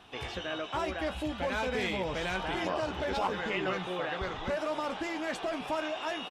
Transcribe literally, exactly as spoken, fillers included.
Es una locura. ¡Ay, qué fútbol penalti, tenemos! Penalti. ¡Quita el penalti! ¡Qué locura! Pedro Martín, esto en